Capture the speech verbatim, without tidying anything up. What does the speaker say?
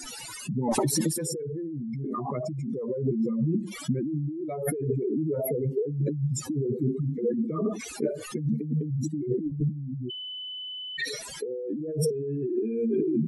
Bon, il s'est servi en pratique du travail des envies, mais il l'a fait, il l'a fait avec un discours un peu plus percutant, un discours un peu plus. Euh, il a essayé euh,